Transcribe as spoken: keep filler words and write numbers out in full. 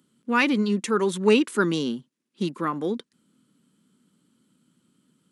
"Why didn't you turtles wait for me?" he grumbled.